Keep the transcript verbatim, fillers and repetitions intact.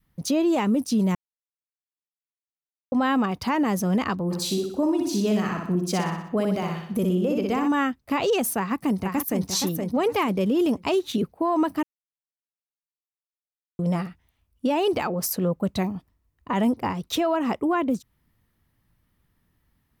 Najeriya mijina kuma mata na zaune a Bauchi ko miji yana Abuja, wanda dalilai da dama ka iya sa hakan ta kasance, wanda dalilin aiki ko makaranta juna, yayin da a wasu lokutan a rinƙa kewar haɗuwa da